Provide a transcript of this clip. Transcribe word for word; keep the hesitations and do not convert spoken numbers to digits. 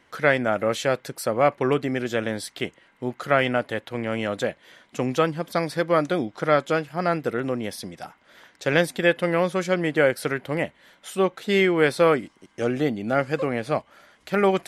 우크라이나 러시아 특사와 볼로디미르 젤렌스키 우크라이나 대통령이 어제 종전 협상 세부안 등 우크라전 현안들을 논의했습니다. 젤렌스키 대통령은 소셜미디어 X를 통해 수도 키이우에서 열린 이날 회동에서 켈로그